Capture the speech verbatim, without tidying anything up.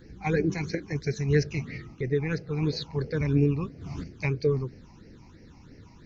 hay muchas artesanías que, que de veras podemos exportar al mundo, tanto lo